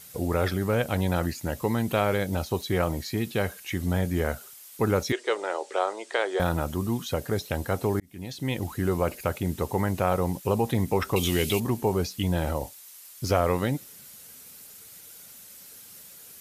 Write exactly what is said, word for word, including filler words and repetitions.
Urážlivé a nenávistné komentáre na sociálnych sieťach či v médiách. Podľa cirkevného právnika Jána Dudu sa kresťan katolík nesmie uchyľovať k takýmto komentárom, lebo tým poškodzuje dobrú povesť iného. Zároveň